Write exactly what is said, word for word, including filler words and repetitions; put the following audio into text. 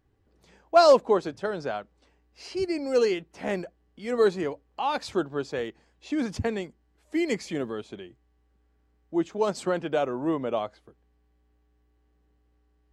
Well, of course, it turns out she didn't really attend University of Oxford per se. She was attending Phoenix University, which once rented out a room at Oxford.